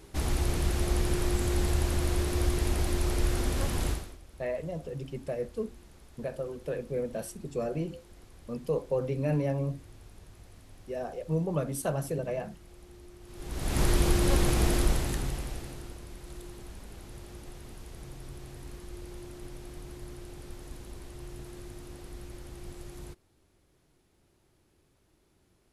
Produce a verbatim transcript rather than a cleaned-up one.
Kayaknya untuk di kita itu nggak terlalu terimplementasi kecuali untuk codingan yang ya, ya umum lah, bisa masih lah kayak